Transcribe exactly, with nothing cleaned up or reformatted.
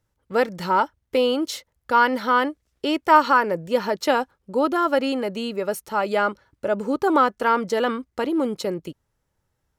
वर्धा, पेञ्च्, कान्हान् एताः नद्यः च गोदावरी नदी व्यवस्थायां प्रभूतमात्रां जलं परिमुञ्चन्ति।